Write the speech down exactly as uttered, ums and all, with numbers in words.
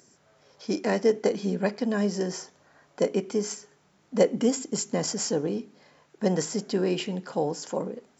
He added that he recognises that IT is that this is necessary when the situation calls for IT